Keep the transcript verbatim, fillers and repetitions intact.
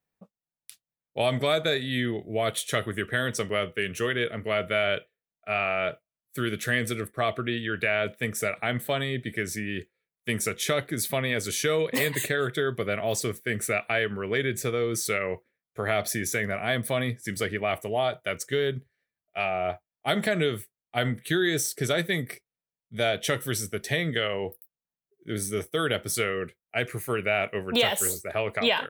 Well, I'm glad that you watched Chuck with your parents. I'm glad that they enjoyed it. I'm glad that uh, through the transitive property, your dad thinks that I'm funny because he thinks that Chuck is funny as a show and the character, but then also thinks that I am related to those. So perhaps he's saying that I am funny. Seems like he laughed a lot. That's good. Uh, I'm kind of, I'm curious because I think that Chuck versus the Tango, it was the third episode. I prefer that over yes. Chuck versus the Helicopter. Yeah.